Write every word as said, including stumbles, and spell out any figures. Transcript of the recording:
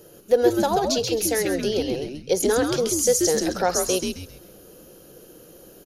The mythology concerning D N A is not consistent across the